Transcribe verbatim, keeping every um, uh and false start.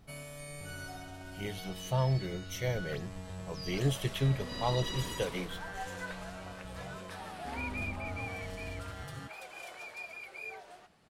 He is the founder-chairman of the Institute of Policy Studies.